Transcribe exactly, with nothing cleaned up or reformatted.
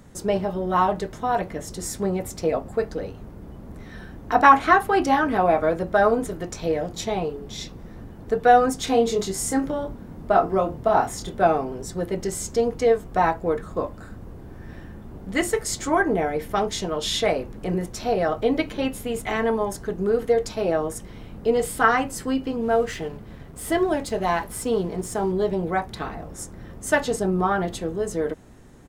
This may have allowed Diplodocus to swing its tail quickly. About halfway down, however, the bones of the tail change. The bones change into simple but robust bones with a distinctive backward hook. This extraordinary functional shape in the tail indicates these animals could move their tails in a side-sweeping motion similar to that seen in some living reptiles, such as a monitor lizard.